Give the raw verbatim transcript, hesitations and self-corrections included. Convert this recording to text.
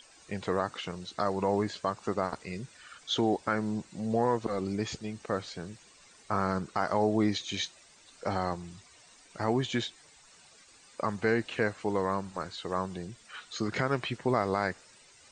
interactions, I would always factor that in. So I'm more of a listening person, and I always just, um, I always just, I'm very careful around my surroundings. So the kind of people I like